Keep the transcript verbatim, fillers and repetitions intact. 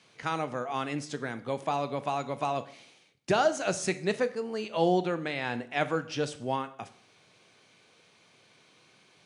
Conover on Instagram. Go follow, go follow, go follow. Does a significantly older man ever just want a